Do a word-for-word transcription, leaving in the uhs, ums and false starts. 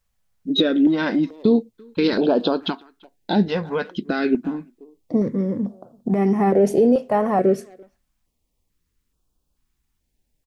jamnya itu kayak nggak cocok aja buat kita gitu. Mm-mm. Dan harus ini kan harus